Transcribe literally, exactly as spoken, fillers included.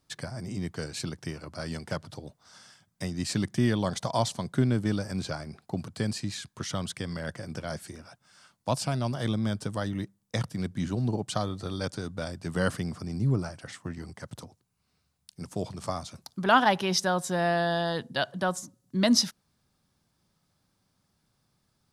en Ineke selecteren bij Young Capital. En die selecteer je langs de as van kunnen, willen en zijn. Competenties, persoonskenmerken en drijfveren. Wat zijn dan elementen waar jullie echt in het bijzonder op zouden letten bij de werving van die nieuwe leiders voor Young Capital in de volgende fase? Belangrijk is dat, uh, dat, dat mensen